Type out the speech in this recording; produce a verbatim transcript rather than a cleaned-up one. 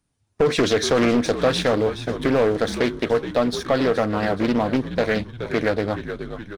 Põhjuseks oli ilmselt asjaolu, et Ülo juurest leiti kott Ants Kaljuranna ja Vilma Vinteri kirjadega.